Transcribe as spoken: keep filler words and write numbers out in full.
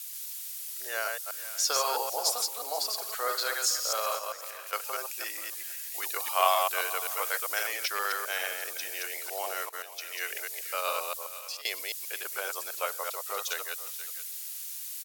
Yeah, so most of the, most of the projects, uh, definitely we do have the, the product manager and engineering owner or engineering uh, team. It depends on the type of the project.